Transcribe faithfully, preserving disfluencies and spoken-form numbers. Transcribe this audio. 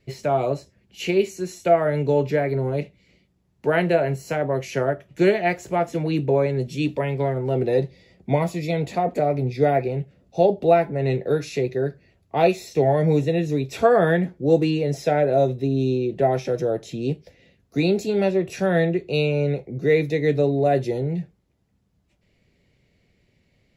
Styles, Chase the Star and Gold Dragonoid, Brenda and Cyborg Shark, Good at Xbox and Wii Boy and the Jeep Wrangler Unlimited, Monster Jam Top Dog and Dragon, Holt Blackman and Earthshaker, Ice Storm, who is in his return, will be inside of the Dodge Charger R T. Green Team has returned in Gravedigger the Legend.